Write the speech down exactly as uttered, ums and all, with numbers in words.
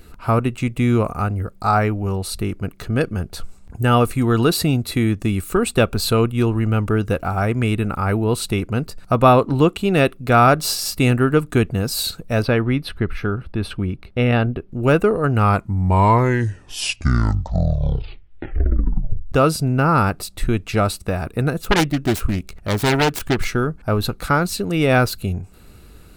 How did you do on your I will statement commitment? Now, if you were listening to the first episode, you'll remember that I made an I will statement about looking at God's standard of goodness as I read Scripture this week, and whether or not my standard does not to adjust that. And that's what I did this week. As I read Scripture, I was constantly asking,